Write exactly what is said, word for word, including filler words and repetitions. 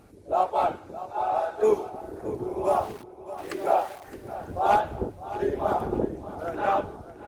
delapan, satu, dua, tiga, empat, lima, enam,